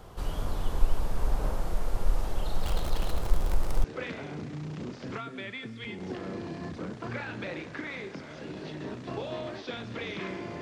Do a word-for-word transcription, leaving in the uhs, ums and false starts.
Strawberry sweets, cranberry crisp, ocean spray.